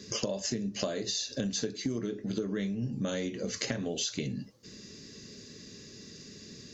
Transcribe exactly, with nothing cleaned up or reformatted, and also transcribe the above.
cloth in place and secured it with a ring made of camel skin.